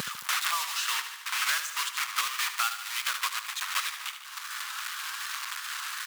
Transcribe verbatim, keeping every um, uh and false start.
ওঝা অবশ্য রিলায়েন্স গোষ্ঠীর দ্বন্দ্বে তার ভূমিকার কথা কিছু বলেননি।